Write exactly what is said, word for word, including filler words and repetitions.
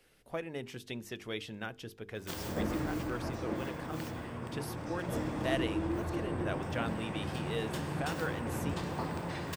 Quite an interesting situation, not just because of some recent controversy, but when it comes to sports betting. Let's get into that with John Levy. He is founder and C E O